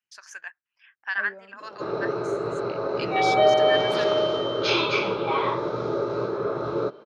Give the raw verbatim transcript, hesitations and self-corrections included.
الشخص ده، فأنا عندي اللي هو أول ما أحس إن الشخص ده مثلًا